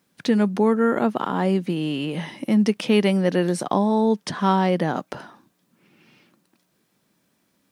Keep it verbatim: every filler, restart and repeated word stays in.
in a border of ivy, indicating that it is all tied up.